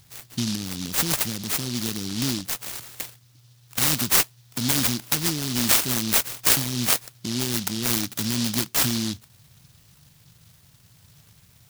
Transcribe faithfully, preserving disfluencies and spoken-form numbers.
email in the first of all, before we go to a loop, I think it's amazing. Every one of these things sounds really great, and then you get to